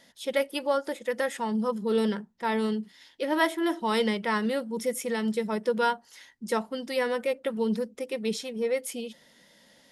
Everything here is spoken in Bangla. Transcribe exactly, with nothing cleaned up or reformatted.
সেটা কি বলতো, সেটা তো আর সম্ভব হলো না। কারণ এভাবে আসলে হয় না, এটা আমিও বুঝেছিলাম যে হয়তোবা যখন তুই আমাকে একটা বন্ধুর থেকে বেশি ভেবেছিস,